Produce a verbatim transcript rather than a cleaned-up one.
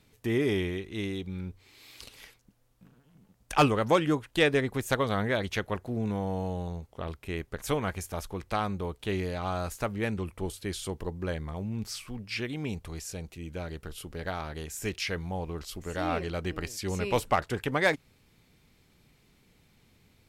e, e allora voglio chiedere questa cosa, magari c'è qualcuno, qualche persona che sta ascoltando che ha, sta vivendo il tuo stesso problema, un suggerimento che senti di dare per superare, se c'è modo per superare sì, la depressione sì. postparto, perché magari